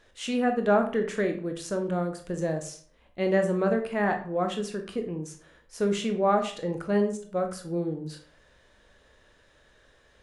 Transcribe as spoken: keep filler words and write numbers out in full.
She had the doctor trait which some dogs possess, and as a mother cat washes her kittens, so she washed and cleansed Buck's wounds.